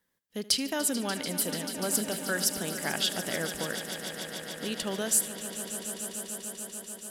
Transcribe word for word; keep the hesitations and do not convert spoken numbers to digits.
The two thousand one incident wasn't the first plane crash at the airport. Lee told us